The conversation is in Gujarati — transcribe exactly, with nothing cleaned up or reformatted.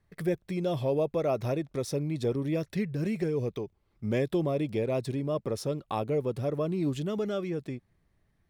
એક વ્યક્તિના હોવા પર આધારિત પ્રસંગની જરૂરિયાતથી ડરી ગયો હતો. મેં તો મારી ગેરહાજરીમાં પ્રસંગ આગળ વધારવાની યોજના બનાવી હતી.